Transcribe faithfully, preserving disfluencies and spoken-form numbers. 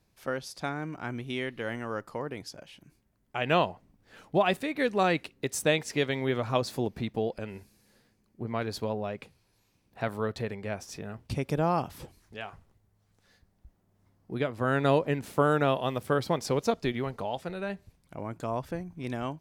First time I'm here during a recording session. I know. Well, I figured, like, it's Thanksgiving, we have a house full of people, and we might as well, like, have rotating guests, you know? Kick it off. Yeah. We got Verno Inferno on the first one. So what's up, dude? You went golfing today? I went golfing, you know.